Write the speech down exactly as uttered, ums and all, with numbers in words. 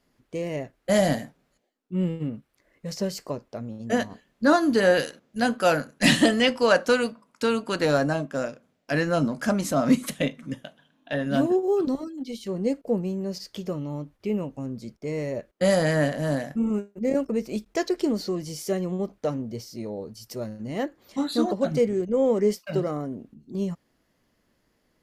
で、ええ。うん、優しかったみんえ、な。なんで、なんか、猫はトル、トルコではなんか、あれなの神様みたいな、あれなんで。ようなんでしょう、猫みんな好きだなっていうのを感じて、ええ、ええ、うん、で、なんか別に行った時もそう実際に思ったんですよ、実はね。ええ。あ、なんかホそうなんだ。テルのレストランに